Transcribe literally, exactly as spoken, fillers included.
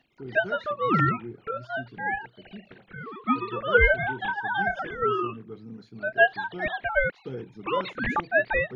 То есть дальше, если вы действительно это хотите, то дальше должен садиться, мы с вами должны начинать обсуждать, ставить задачу, четко